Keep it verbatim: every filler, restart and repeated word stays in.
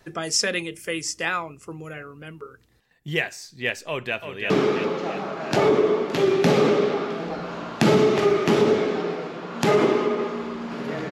by setting it face down, from what I remember. Yes, yes. Oh, definitely. Oh, definitely. Yeah.